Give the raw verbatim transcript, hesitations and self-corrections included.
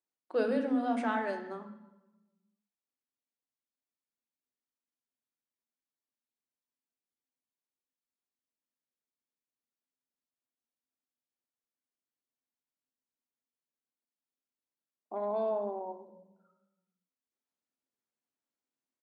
鬼为什么要杀人呢？哦，